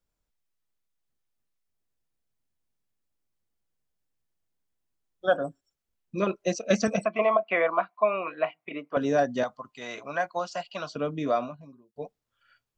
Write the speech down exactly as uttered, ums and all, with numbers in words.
Claro. No, eso, eso, esto tiene más que ver más con la espiritualidad ya, porque una cosa es que nosotros vivamos en grupo,